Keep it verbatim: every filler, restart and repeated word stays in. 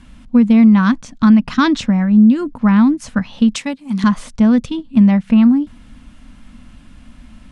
Were there not, on the contrary, new grounds for hatred and hostility in their family?